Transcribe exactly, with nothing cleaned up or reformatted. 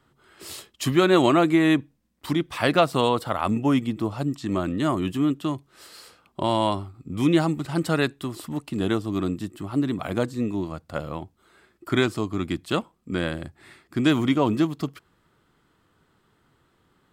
주변에 워낙에 불이 밝아서 잘 안 보이기도 하지만요. 요즘은 또 어, 눈이 한, 한 차례 또 수북히 내려서 그런지 좀 하늘이 맑아진 것 같아요. 그래서 그러겠죠? 네. 근데 우리가 언제부터